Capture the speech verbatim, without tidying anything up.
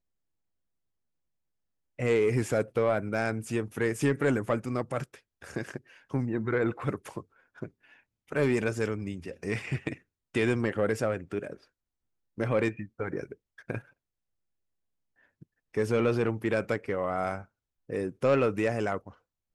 Eh, exacto, andan siempre, siempre le falta una parte, un miembro del cuerpo. Prefiero ser un ninja. Tienen mejores aventuras, mejores historias, que solo ser un pirata que va eh, todos los días al agua.